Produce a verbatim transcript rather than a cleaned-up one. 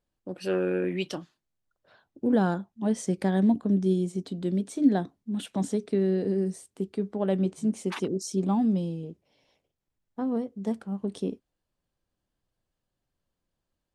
Donc heu, huit ans. Ouh là, ouais, c'est carrément comme des études de médecine, là. Moi, je pensais que, heu, c'était que pour la médecine que c'était aussi lent, mais ah ouais, d'accord, OK.